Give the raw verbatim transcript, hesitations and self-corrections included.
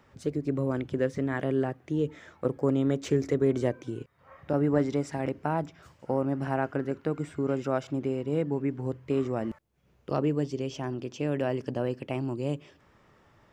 से, क्योंकि भवानी की इधर से नारियल लागती है और कोने में छिलते बैठ जाती है। तो अभी बज रहे साढ़े पाँच और मैं बाहर आकर देखता हूँ कि सूरज रोशनी दे रहे हैं, वो भी बहुत तेज़ वाली। तो अभी बज रहे शाम के छः और दिवाली का दवाई का टाइम हो गया है।